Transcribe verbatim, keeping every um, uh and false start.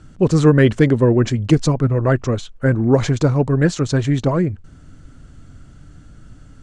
What does her maid think of her when she gets up in her nightdress and rushes to help her mistress as she's dying?